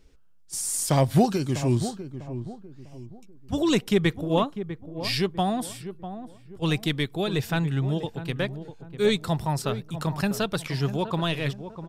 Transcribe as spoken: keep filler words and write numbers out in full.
ça vaut quelque chose. Pour les Québécois, je pense, pour les Québécois, les fans de l'humour au Québec, eux, ils comprennent ça. Ils comprennent ça parce que je vois comment ils réagissent.